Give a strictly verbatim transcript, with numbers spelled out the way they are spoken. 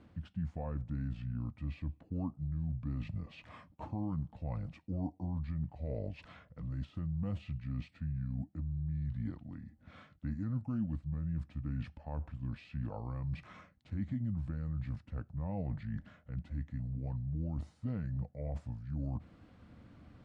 sixty-five days a year to support new business, current clients, or urgent calls, and they send messages to you immediately. They integrate with many of today's popular C R Ms, taking advantage of technology and taking one more thing off of your